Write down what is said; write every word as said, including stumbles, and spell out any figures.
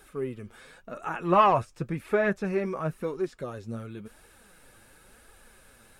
freedom. Uh, at last, to be fair to him, I thought this guy's no liberty.